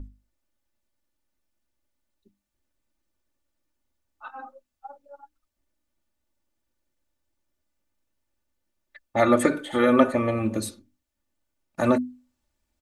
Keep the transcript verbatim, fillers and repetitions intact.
على فكرة أنا كمان بس. أنا